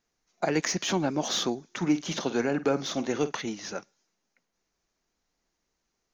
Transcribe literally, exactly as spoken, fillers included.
À l'exception d'un morceau, tous les titres de l'album sont des reprises.